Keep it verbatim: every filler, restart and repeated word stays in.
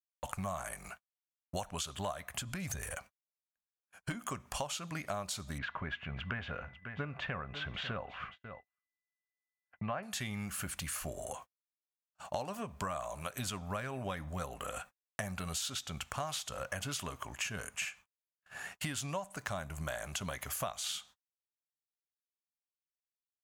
Block nine. What was it like to be there? Who could possibly answer these questions better than Terence himself? nineteen fifty-four. Oliver Brown is a railway welder and an assistant pastor at his local church. He is not the kind of man to make a fuss.